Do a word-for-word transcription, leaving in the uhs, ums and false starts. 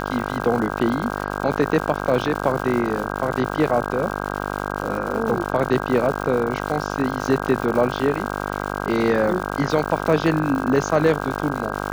qui vit dans le pays ont été partagés par des, par des pirateurs. Euh, donc par des pirates, euh, je pense qu'ils étaient de l'Algérie. Et euh, ils ont partagé les salaires de tout le monde.